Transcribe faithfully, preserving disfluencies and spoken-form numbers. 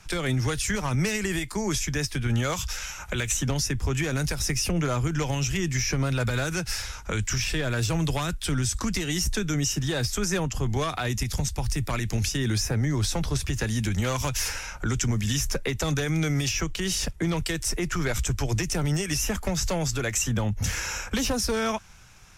et une voiture à Méré-les-Vécos au sud-est de Niort. L'accident s'est produit à l'intersection de la rue de l'Orangerie et du chemin de la Balade. Euh, touché à la jambe droite, le scooteriste domicilié à Sauzet-Entrebois a été transporté par les pompiers et le SAMU au centre hospitalier de Niort. L'automobiliste est indemne mais choqué. Une enquête est ouverte pour déterminer les circonstances de l'accident. Les chasseurs